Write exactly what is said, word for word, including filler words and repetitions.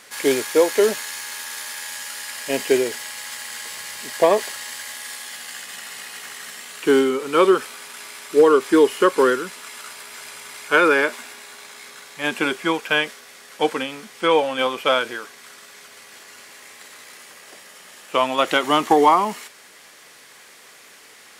to the filter and to the pump to another water fuel separator out of that and to the fuel tank opening fill on the other side here. So I'm going to let that run for a while.